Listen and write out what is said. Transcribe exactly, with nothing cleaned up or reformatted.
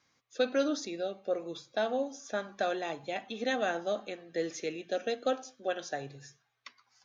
Fue producido por Gustavo Santaolalla y grabado en Del Cielito Records, Buenos Aires.